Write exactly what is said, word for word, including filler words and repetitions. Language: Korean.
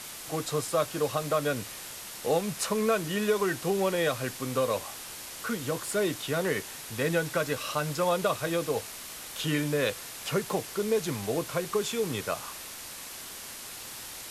고쳐 쌓기로 한다면 엄청난 인력을 동원해야 할 뿐더러 그 역사의 기한을 내년까지 한정한다 하여도 기일 내에 결코 끝내지 못할 것이옵니다.